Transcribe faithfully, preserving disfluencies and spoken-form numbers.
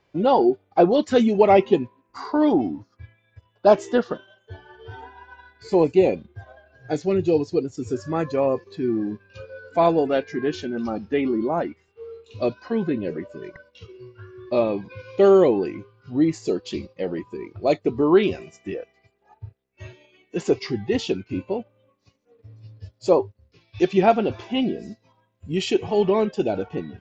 No, I will tell you what I can prove. That's different. So again, as one of Jehovah's Witnesses, it's my job to follow that tradition in my daily life of proving everything, of thoroughly researching everything, like the Bereans did. It's a tradition, people. So if you have an opinion, you should hold on to that opinion.